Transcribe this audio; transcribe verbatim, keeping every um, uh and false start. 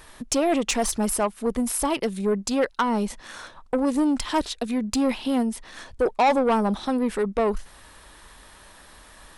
dare to trust myself within sight of your dear eyes, or within touch of your dear hands, though all the while I'm hungry for both.